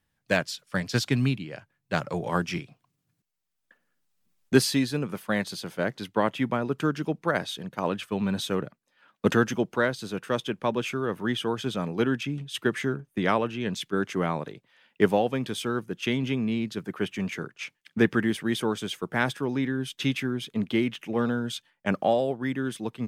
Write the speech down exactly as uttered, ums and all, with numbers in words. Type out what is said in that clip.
That's franciscan media dot org. This season of The Francis Effect is brought to you by Liturgical Press in Collegeville, Minnesota. Liturgical Press is a trusted publisher of resources on liturgy, scripture, theology, and spirituality, evolving to serve the changing needs of the Christian church. They produce resources for pastoral leaders, teachers, engaged learners, and all readers looking